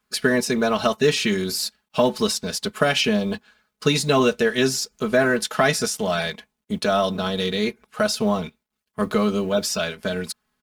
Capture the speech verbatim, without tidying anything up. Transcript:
experiencing mental health issues, hopelessness, depression, please know that there is a Veterans Crisis Line. You dial nine eight eight, press one, or go to the website at Veterans